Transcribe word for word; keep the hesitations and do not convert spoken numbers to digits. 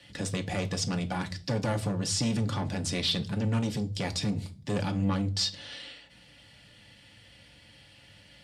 because they paid this money back. They're therefore receiving compensation and they're not even getting the amount